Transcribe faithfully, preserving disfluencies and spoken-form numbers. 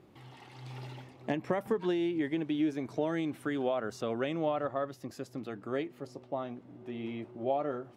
And preferably, you're going to be using chlorine-free water. So rainwater harvesting systems are great for supplying the water